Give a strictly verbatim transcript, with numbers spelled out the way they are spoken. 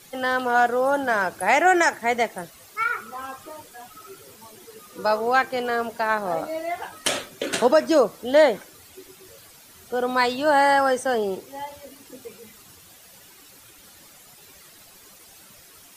नाम है रौनक है। रौनक है देखा बबुआ के नाम का हो हो बज्जो ले तोर माइयो है वैसे ही।